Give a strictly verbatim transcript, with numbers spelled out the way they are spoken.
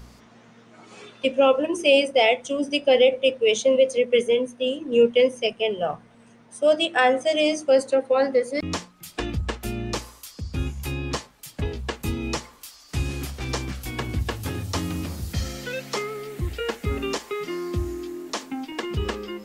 The problem says that choose the correct equation which represents the Newton's second law. So the answer is, first of all, this is